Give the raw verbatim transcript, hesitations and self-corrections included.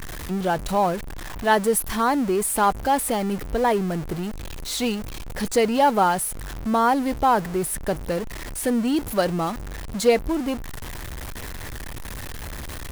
ਰਾਠੌਰ, ਰਾਜਸਥਾਨ ਦੇ ਸਾਬਕਾ ਸੈਨਿਕ ਭਲਾਈ ਮੰਤਰੀ ਸ਼੍ਰੀ ਖਚਰੀਆਵਾਸ, ਮਾਲ ਵਿਭਾਗ ਦੇ ਸਕੱਤਰ ਸੰਦੀਪ ਵਰਮਾ, ਜੈਪੁਰ ਦੇ